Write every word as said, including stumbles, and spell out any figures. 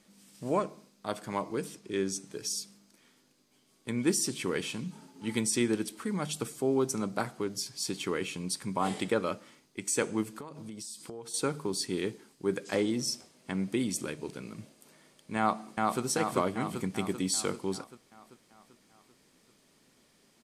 What I've come up with is this. In this situation, you can see that it's pretty much the forwards and the backwards situations combined together, except we've got these four circles here with A's and B's labelled in them. Now, now for the sake of argument, you can think of these circles